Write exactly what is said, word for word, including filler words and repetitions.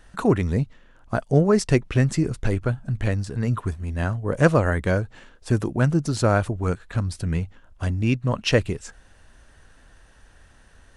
Accordingly, I always take plenty of paper and pens and ink with me now wherever I go, so that when the desire for work comes to me, I need not check it.